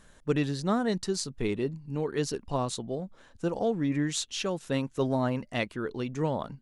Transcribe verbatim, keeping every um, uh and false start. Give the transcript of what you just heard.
But it is not anticipated, nor is it possible, that all readers shall think the line accurately drawn.